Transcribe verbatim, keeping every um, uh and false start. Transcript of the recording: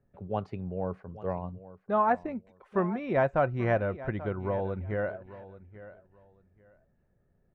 wanting more from Thrawn. No, I think for me, I thought he had a pretty good role in here.